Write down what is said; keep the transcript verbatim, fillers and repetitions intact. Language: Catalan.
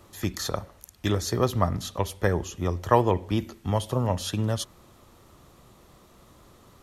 fixa, i les seves mans, els peus i el trau del pit mostren els signes